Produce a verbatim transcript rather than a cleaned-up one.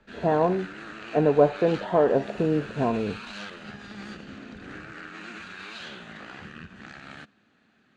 Town and the western part of Queens County.